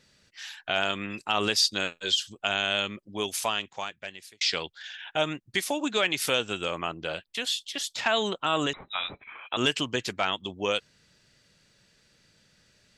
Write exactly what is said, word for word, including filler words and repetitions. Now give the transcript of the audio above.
um, our listeners um, will find quite beneficial. Um, before we go any further, though, Amanda, just just tell our listeners a little bit about the work